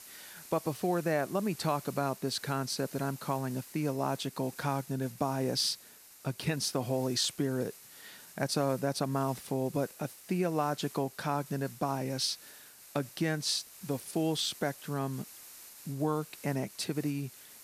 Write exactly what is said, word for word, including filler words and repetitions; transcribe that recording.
But before that, let me talk about this concept that I'm calling a theological cognitive bias against the Holy Spirit. That's a, that's a mouthful, but a theological cognitive bias against the full spectrum work and activity